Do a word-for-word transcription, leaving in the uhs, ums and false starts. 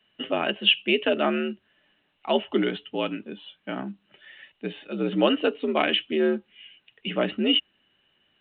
Das war, als es später dann aufgelöst worden ist. Ja. Das, also das Monster zum Beispiel, ich weiß nicht,